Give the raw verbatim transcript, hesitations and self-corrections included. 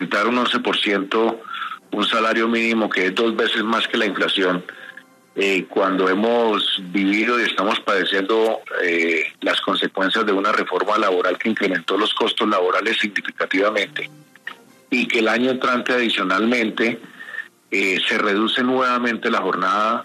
aumentar un once por ciento un salario mínimo que es dos veces más que la inflación, eh, cuando hemos vivido y estamos padeciendo eh, las consecuencias de una reforma laboral que incrementó los costos laborales significativamente y que el año entrante adicionalmente eh, se reduce nuevamente la jornada